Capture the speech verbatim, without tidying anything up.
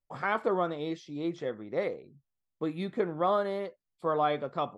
have to run the H G H every day, but you can run it for like a couple